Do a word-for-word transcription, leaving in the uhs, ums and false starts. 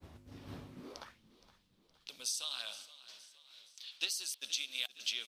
The Messiah. This is the genealogy of